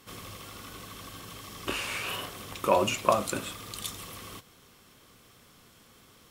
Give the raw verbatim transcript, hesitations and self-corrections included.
God, just bought this.